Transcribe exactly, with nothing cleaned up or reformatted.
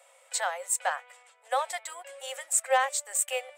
child's back. Not a tooth even scratched the skin